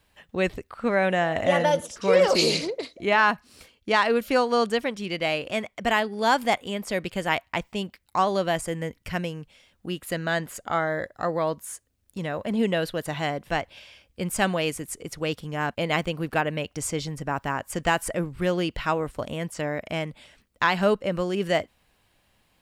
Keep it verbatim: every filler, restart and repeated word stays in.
with Corona and yeah, that's quarantine. True. yeah. Yeah, it would feel a little different to you today. And but I love that answer because I, I think all of us in the coming weeks and months are our world's, you know, and who knows what's ahead, but in some ways it's it's waking up, and I think we've got to make decisions about that. So that's a really powerful answer, and I hope and believe that